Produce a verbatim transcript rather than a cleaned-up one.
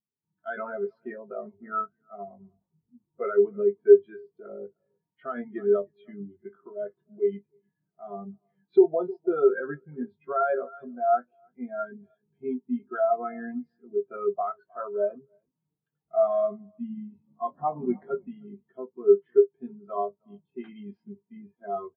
I don't have a scale down here, um, but I would like to just uh, try and get it up to the correct weight. Um, so once the everything is dried, I'll come back and paint the grav irons with the boxcar red. Um, the I'll probably cut the couple of trip pins off the Cadies since these have